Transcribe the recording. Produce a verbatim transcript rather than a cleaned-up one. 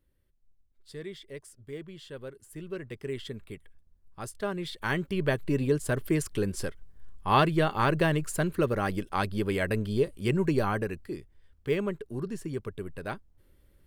செரிஷ்எக்ஸ் baby shower silver decoration kit, astonish antibacterial surface cleanser, Arya organic சன்ஃப்லவர் oil ஆகியவை அடங்கிய என்னுடைய ஆர்டருக்கு பேமெண்ட் உறுதிசெய்யப்பட்டு விட்டதா?